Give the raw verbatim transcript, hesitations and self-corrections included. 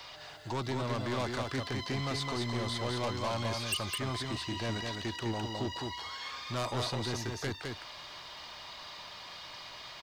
Godinama bila kapitan tima s kojim je osvojila dvanaest šampionskih i devet titula u kupu. Na osamdeset pet